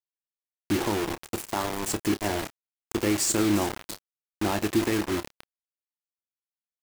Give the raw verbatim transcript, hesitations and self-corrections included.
Behold the fowls of the air, for they sow not, neither do they reap,